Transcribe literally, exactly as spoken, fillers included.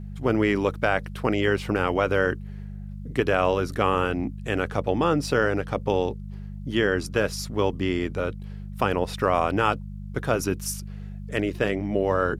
when we look back twenty years from now, whether Goodell is gone in a couple months or in a couple years, this will be the final straw, not because it's anything more